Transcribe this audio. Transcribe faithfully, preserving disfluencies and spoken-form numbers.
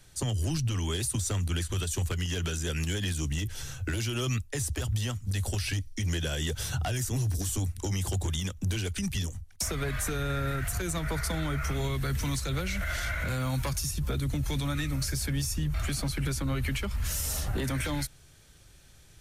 en Rouge de l'Ouest au sein de l'exploitation familiale basée à Nueil-les-Aubiers. Le jeune homme espère bien décrocher une médaille. Alexandre Brousseau au micro-colline de Jacqueline Pinon. Ça va être euh, très important pour, bah, pour notre élevage. Euh, on participe à deux concours dans l'année, donc c'est celui-ci plus ensuite la salmoriculture. Et donc là on